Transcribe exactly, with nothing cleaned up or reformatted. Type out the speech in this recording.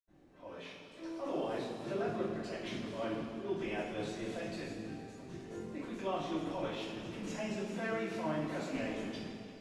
Polish. Otherwise, the level of protection provided will be adversely affected. Liquid glass your polish contains a very fine cutting agent,